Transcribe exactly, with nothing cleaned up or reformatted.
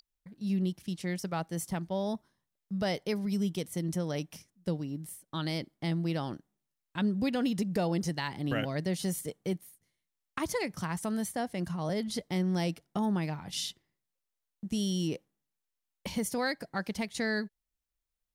unique features about this temple, but it really gets into like the weeds on it, and we don't I'm we don't need to go into that anymore. Right. There's just it's I took a class on this stuff in college, and like, oh my gosh, the historic architecture